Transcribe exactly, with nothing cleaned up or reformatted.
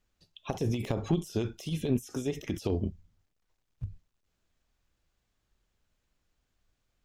hatte die Kapuze tief ins Gesicht gezogen.